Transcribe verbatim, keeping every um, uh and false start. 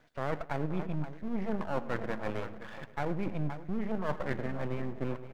start I V infusion of adrenaline. I V infusion of adrenaline will